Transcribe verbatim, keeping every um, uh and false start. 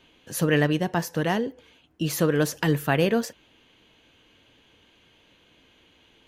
sobre la vida pastoral y sobre los alfareros